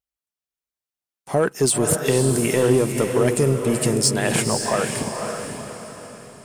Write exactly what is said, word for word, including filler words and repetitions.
Part is within the area of the Brecon Beacons National Park.